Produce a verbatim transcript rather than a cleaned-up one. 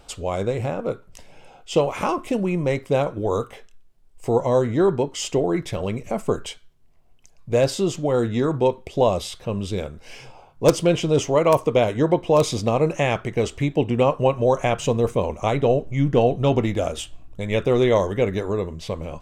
That's why they have it. So how can we make that work for our yearbook storytelling effort? This is where Yearbook Plus comes in. Let's mention this right off the bat. Yearbook Plus is not an app because people do not want more apps on their phone. I don't, you don't, nobody does. And yet there they are. We got to get rid of them somehow.